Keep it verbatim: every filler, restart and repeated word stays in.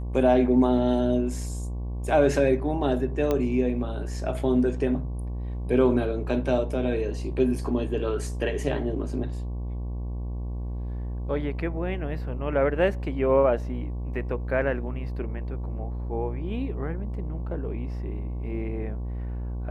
para algo más, sabes, saber como más de teoría y más a fondo el tema. Pero me ha encantado toda la vida, sí, pues es como desde los trece años más o menos. Oye, qué bueno eso, ¿no? La verdad es que yo así de tocar algún instrumento como hobby, realmente nunca lo hice. Eh,